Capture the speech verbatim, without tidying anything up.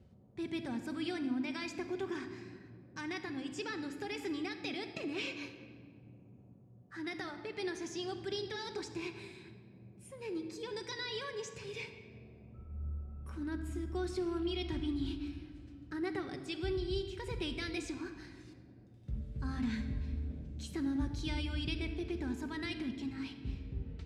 ペペと遊ぶようにお願いしたことがあなたの一番のストレスになってるってね。あなたはペペの写真をプリントアウトして常に気を抜かないようにしている。この通行証を見るたびにあなたは自分に言い聞かせていたんでしょ。アーラン、貴様は気合を入れてペペと遊ばないといけない。